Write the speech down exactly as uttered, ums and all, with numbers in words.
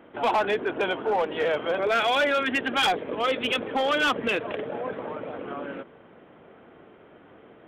Fan inte telefonjävel. Oj, vad vi sitter fast. Oj, vilken på i vattnet.